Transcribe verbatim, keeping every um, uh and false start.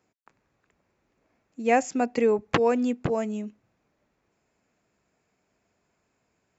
я смотрю пони пони